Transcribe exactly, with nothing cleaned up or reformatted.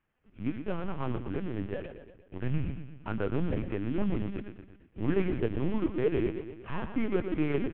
இருட்டான ஆளுக்குள்ள நுழைஞ்சாரு. உடனே அந்த ரூம் லைட் எல்லாம் முடிஞ்சது. உள்ள இருந்த நூறு பேரு ஹாப்பி பர்த்டே